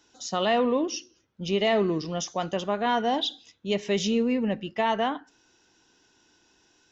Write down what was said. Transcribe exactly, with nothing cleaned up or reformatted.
saleu-los, gireu-los unes quantes vegades i afegiu-hi una picada